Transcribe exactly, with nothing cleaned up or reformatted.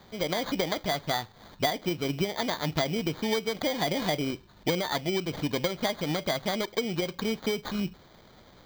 da nashi da matasa da ake zargin ana amfani da su wajen kai hare-hare, wani abu da shugaban sashen matasa na ƙungiyar Kiristoci